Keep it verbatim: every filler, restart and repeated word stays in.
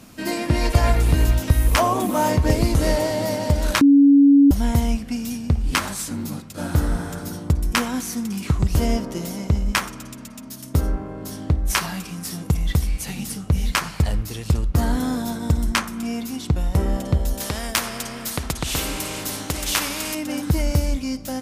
Oh my baby намайг би яасан удаа яасан их хүлээвдээ цагийн зүг эрг цагийн зүг эрг амьдрал удаан эргэж байна.